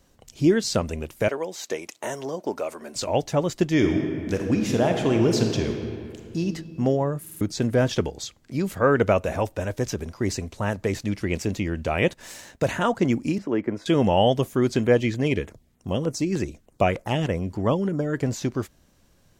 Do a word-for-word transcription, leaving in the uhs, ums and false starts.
Here's something that federal, state, and local governments all tell us to do that we should actually listen to. Eat more fruits and vegetables. You've heard about the health benefits of increasing plant-based nutrients into your diet, but how can you easily consume all the fruits and veggies needed? Well, it's easy. By adding Grown American Superfoods.